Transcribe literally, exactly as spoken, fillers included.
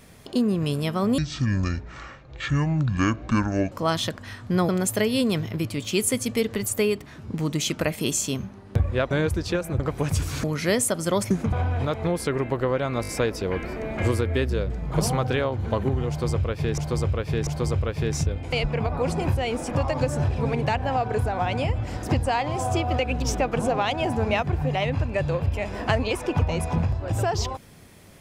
и не менее волнительной, чем для первоклашек. Новым настроением, ведь учиться теперь предстоит будущей профессии. Я, ну, если честно, много платят. Уже со взрослым. Наткнулся, грубо говоря, на сайте вот Вузопедия. Посмотрел, погуглил, что за профессия, что за профессия, что за профессия. Я первокурсница Института гуманитарного образования, специальности педагогическое образование с двумя профилями подготовки. Английский и китайский. Сашка.